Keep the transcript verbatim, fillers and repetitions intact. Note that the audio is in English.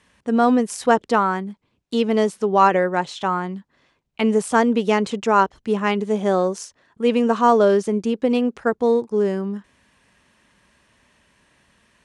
The moments swept on, even as the water rushed on, and the sun began to drop behind the hills, leaving the hollows in deepening purple gloom.